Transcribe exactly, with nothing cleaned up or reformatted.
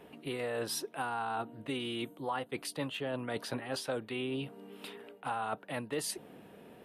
is uh, the life extension makes an S O D, uh, and this